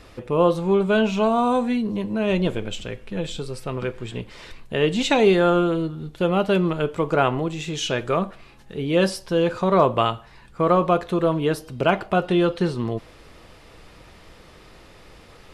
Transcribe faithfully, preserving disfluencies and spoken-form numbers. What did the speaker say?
Pozwól wężowi, nie, no, nie wiem jeszcze, ja jeszcze zastanowię później. Dzisiaj tematem programu dzisiejszego jest choroba. Choroba, którą jest brak patriotyzmu.